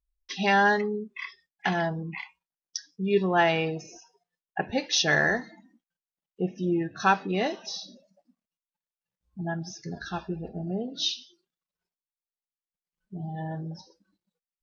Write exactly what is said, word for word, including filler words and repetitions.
can um, utilize a picture if you copy it. And I'm just going to copy the image and